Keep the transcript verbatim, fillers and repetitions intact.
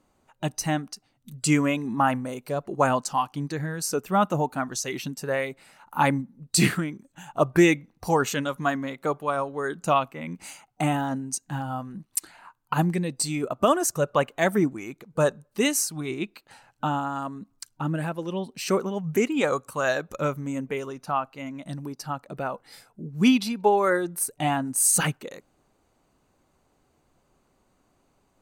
attempt doing my makeup while talking to her. So throughout the whole conversation today, I'm doing a big portion of my makeup while we're talking. And um, I'm going to do a bonus clip like every week. But this week, um, I'm going to have a little short little video clip of me and Bailey talking. And we talk about Ouija boards and psychic.